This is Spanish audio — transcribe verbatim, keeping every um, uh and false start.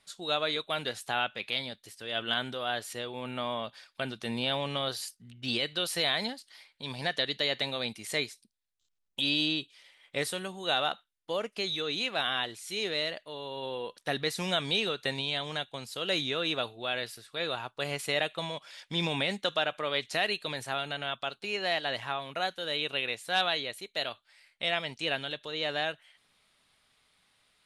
jugaba yo cuando estaba pequeño, te estoy hablando hace uno, cuando tenía unos diez doce años, imagínate, ahorita ya tengo veintiséis. Y eso lo jugaba porque yo iba al ciber o tal vez un amigo tenía una consola y yo iba a jugar esos juegos. Ah, pues ese era como mi momento para aprovechar y comenzaba una nueva partida, la dejaba un rato, de ahí regresaba y así, pero era mentira, no le podía dar